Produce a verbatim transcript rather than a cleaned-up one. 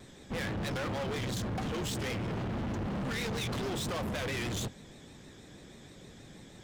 Yeah, and they're always posting really cool stuff that is